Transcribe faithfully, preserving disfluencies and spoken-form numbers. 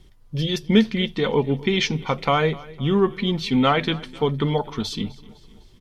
Sie ist Mitglied der europäischen Partei Europeans United for Democracy.